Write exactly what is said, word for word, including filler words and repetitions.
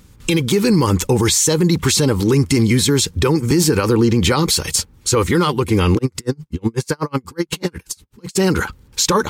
In a given month, over seventy percent of LinkedIn users don't visit other leading job sites. So if you're not looking on LinkedIn, you'll miss out on great candidates like Sandra. Start